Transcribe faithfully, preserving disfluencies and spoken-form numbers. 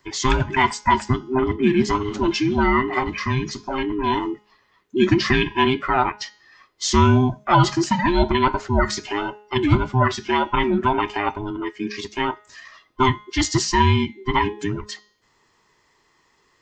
And so that's that's the, one of the beauties of it. Once you learn how to trade supply and demand, you can trade any product. So I was considering opening up a Forex account. I do have a Forex account. I moved all my capital into my futures account. But just to say that I do it.